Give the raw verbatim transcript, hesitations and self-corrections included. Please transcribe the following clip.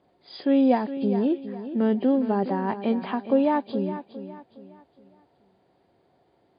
suyaki, medu vada, and takoyaki.